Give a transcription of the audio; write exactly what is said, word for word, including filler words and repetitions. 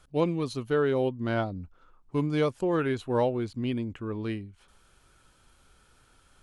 One was a very old man, whom the authorities were always meaning to relieve.